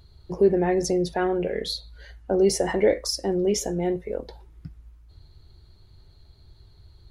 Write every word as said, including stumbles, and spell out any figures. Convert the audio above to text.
include the magazine's founders, Elisa Hendricks and Lisa Manfield.